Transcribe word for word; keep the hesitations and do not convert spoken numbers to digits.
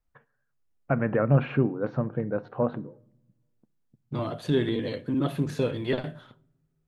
I mean, they are not sure that's something that's possible. No, absolutely, like, nothing certain yet.